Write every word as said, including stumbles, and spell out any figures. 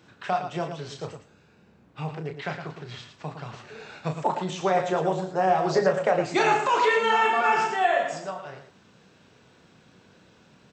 crap jobs and stuff, hoping they crack up and just fuck off. I fucking swear to you, I wasn't there. I was in Afghanistan. You're a fucking lying bastard! I'm not, mate.